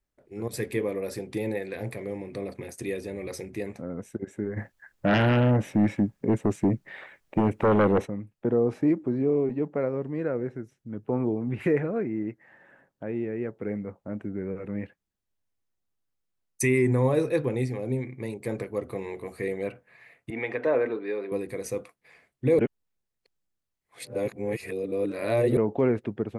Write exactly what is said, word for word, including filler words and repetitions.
No sé qué valoración tiene, le han cambiado un montón las maestrías, ya no las entiendo. Ah, sí, sí. Ah, sí, sí, eso sí, tienes toda la razón. Pero sí, pues yo, yo para dormir a veces me pongo un video y ahí, ahí aprendo antes de dormir. Sí, no, es, es buenísimo. A mí me encanta jugar con, con Heimer. Y me encantaba ver los videos igual de Carasap. Luego, puta, como dije, Lola, ah, yo, Pero ¿cuál es tu personaje